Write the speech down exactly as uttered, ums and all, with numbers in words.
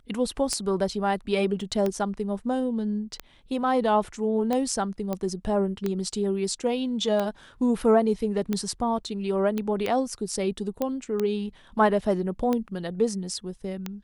It was possible that he might be able to tell something of moment. He might, after all, know something of this apparently mysterious stranger, who, for anything that Missus Partingley or anybody else could say to the contrary, might have had an appointment at business with him.